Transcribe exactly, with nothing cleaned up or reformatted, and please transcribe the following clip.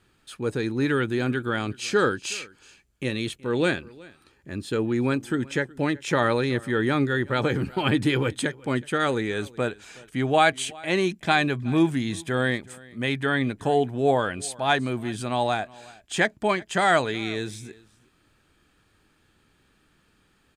with a leader of the underground church in East Berlin. And so we went through Checkpoint Charlie. If you're younger, you probably have no idea what Checkpoint Charlie is. But if you watch any kind of movies during made during the Cold War and spy movies and all that, Checkpoint Charlie is